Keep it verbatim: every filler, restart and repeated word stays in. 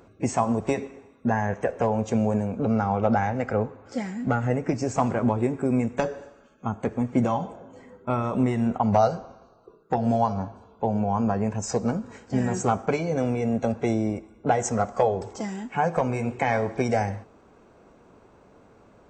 bị sau một tiết đà tẹt tông cho mùi nâng đâm nào là đá này cậu bà hay nó cứ chưa xong rồi bỏ dưỡng cứ miền tật và tật mấy phi đó miền ẩm bớt bông mòn bông mòn và dương thật sụt nắng nhưng nó là prí nâng miền tầng pì đây sầm rạp cổ hái còn miền cào pì đà